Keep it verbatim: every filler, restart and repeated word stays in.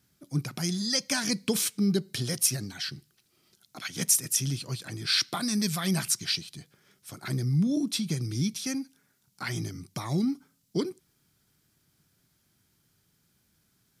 und dabei leckere, duftende Plätzchen naschen. Aber jetzt erzähle ich euch eine spannende Weihnachtsgeschichte von einem mutigen Mädchen, einem Baum und